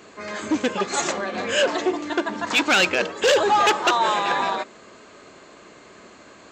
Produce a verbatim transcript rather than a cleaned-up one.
You probably could.